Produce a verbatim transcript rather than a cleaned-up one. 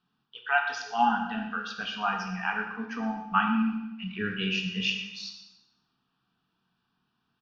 He practiced law in Denver, specializing in agricultural, mining, and irrigation issues.